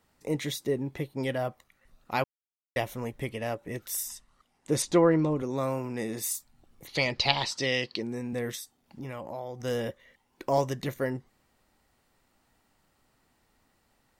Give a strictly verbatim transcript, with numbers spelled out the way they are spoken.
interested in picking it up, I would definitely pick it up. It's the story mode alone is fantastic, and then there's, you know, all the all the different